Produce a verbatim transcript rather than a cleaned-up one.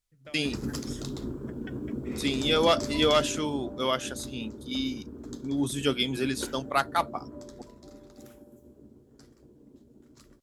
Então, sim, sim, e eu, e eu acho, eu acho assim que os videogames eles estão para acabar.